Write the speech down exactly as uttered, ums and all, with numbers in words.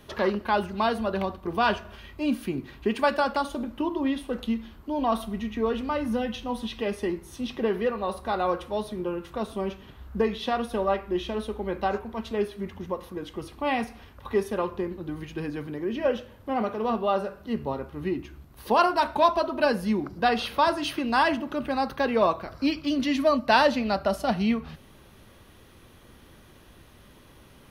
cair em caso de mais uma derrota pro Vasco. Enfim, a gente vai tratar sobre tudo isso aqui no nosso vídeo de hoje, mas antes não se esquece aí de se inscrever no nosso canal, ativar o sininho das notificações, deixar o seu like, deixar o seu comentário e compartilhar esse vídeo com os botafoguenses que você conhece, porque esse será o tema do vídeo do Resenha Alvinegra de hoje. Meu nome é Cadu Barbosa e bora pro vídeo. Fora da Copa do Brasil, das fases finais do Campeonato Carioca e em desvantagem na Taça Rio,